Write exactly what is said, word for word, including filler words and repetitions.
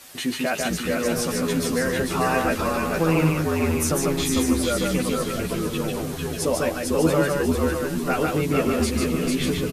She's got some American Pie, like playing, playing, someone chooses uh, piano. So I, those are, those are, that was maybe a miscommunication.